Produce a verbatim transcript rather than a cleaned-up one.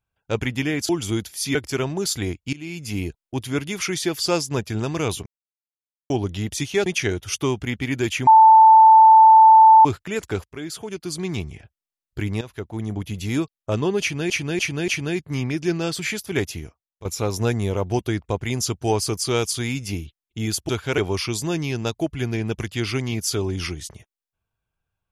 определяет, использует все факторы мысли или идеи, утвердившиеся в сознательном разуме. Психологи и психиатры отмечают, что при передаче в их клетках происходят изменения. Приняв какую-нибудь идею, оно начинает, начинает, начинает немедленно осуществлять ее. Подсознание работает по принципу ассоциации идей и использует ваши знания, накопленные на протяжении целой жизни.